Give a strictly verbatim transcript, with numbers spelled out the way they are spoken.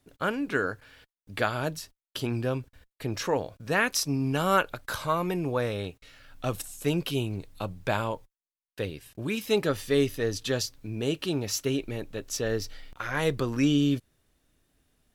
under God's kingdom control. That's not a common way of thinking about faith. We think of faith as just making a statement that says, I believe